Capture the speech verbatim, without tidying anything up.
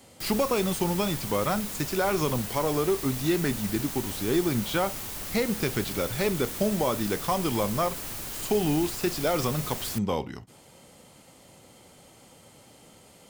Şubat ayının sonundan itibaren Seçil Erzan'ın paraları ödeyemediği dedikodusu yayılınca hem tefeciler hem de fon vaadiyle kandırılanlar soluğu Seçil Erzan'ın kapısında alıyor.